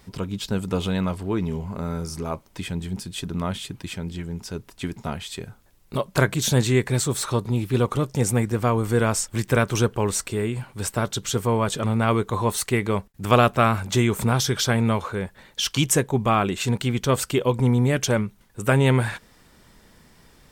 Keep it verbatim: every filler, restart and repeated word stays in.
Tragiczne wydarzenia na Wołyniu z lat tysiąc dziewięćset siedemnasty do tysiąc dziewięćset dziewiętnasty. No, tragiczne dzieje Kresów Wschodnich wielokrotnie znajdowały wyraz w literaturze polskiej. Wystarczy przywołać Annały Kochowskiego, Dwa lata dziejów naszych Szajnochy, Szkice Kubali, Sienkiewiczowskie Ogniem i mieczem. Zdaniem